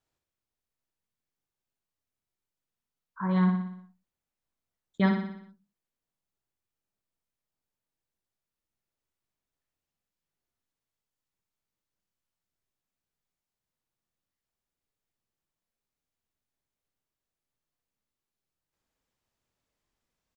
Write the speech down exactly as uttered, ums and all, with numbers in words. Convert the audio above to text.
好呀，行，